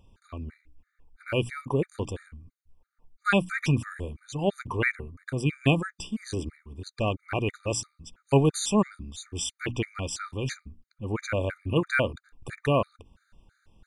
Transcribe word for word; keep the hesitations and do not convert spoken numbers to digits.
Um, I feel grateful to him. My affection for him is all the greater because he never teases me with his dogmatic lessons or with sermons respecting my salvation, of which I have no doubt, thank God.